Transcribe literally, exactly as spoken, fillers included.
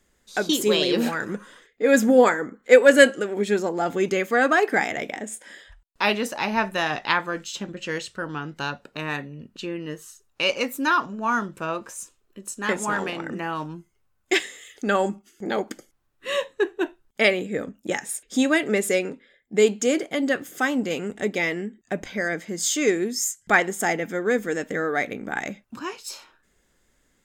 obscenely warm. It was warm. It was a, which was a lovely day for a bike ride, I guess. I just, I have the average temperatures per month up, and June is, it, it's not warm, folks. It's not it's warm not warm. in Nome. No, nope. Anywho, yes. He went missing. They did end up finding, again, a pair of his shoes by the side of a river that they were riding by. What?